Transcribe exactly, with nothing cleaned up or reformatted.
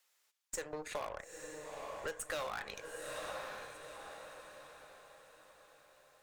to move forward. Let's go, Ani.